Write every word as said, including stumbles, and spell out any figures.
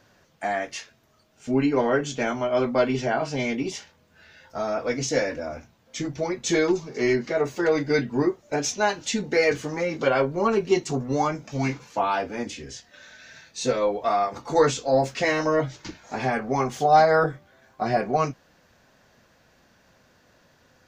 at forty yards down my other buddy's house, Andy's. Uh, like I said, uh, two point two. We've got a fairly good group. That's not too bad for me, but I want to get to one point five inches. So, uh, of course, off camera, I had one flyer. I had one